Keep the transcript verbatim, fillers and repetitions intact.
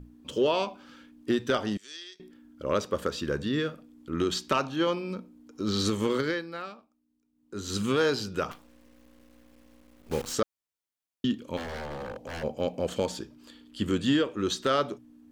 trois est arrivé, alors là c'est pas facile à dire, le Stadion Crvena Zvezda. Bon, ça en, en, en, en français, qui veut dire le stade